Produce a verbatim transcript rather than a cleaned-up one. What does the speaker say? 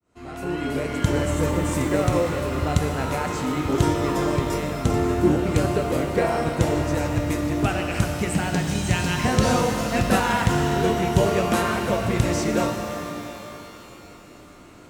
Hello, am I looking for your mind? 커피는 싫어.